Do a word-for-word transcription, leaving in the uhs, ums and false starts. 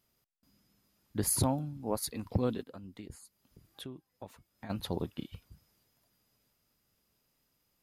The song was included on disc two of "Anthology".